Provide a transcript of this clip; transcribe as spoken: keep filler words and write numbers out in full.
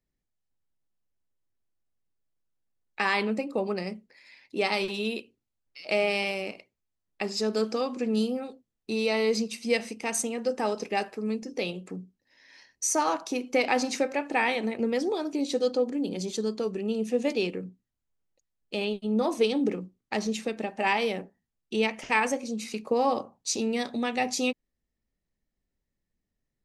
Ai, não tem como, né? E aí, é, a gente adotou o Bruninho e aí a gente ia ficar sem adotar outro gato por muito tempo. Só que te- a gente foi pra praia, né? No mesmo ano que a gente adotou o Bruninho. A gente adotou o Bruninho em fevereiro. Em novembro, a gente foi pra praia e a casa que a gente ficou tinha uma gatinha